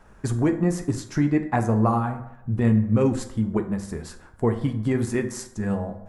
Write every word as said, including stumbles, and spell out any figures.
His witness is treated as a lie, then most he witnesses, for he gives it still.